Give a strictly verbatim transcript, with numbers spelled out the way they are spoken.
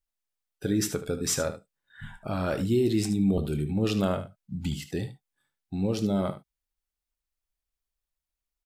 триста п'ятдесят. Є різні модулі. Можна бігти, можна